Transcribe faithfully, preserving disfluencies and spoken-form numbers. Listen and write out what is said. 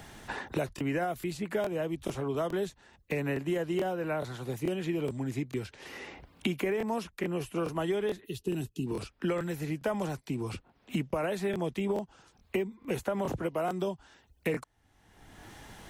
La actividad física de hábitos saludables en el día a día de las asociaciones y de los municipios. Y queremos que nuestros mayores estén activos, los necesitamos activos. Y para ese motivo eh, estamos preparando el